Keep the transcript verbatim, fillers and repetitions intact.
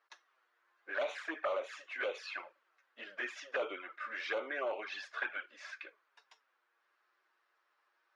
Lassé par la situation, il décida de ne plus jamais enregistrer de disque.